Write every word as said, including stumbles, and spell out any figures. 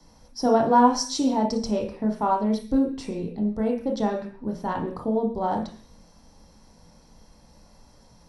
So at last she had to take her father's boot tree and break the jug with that in cold blood.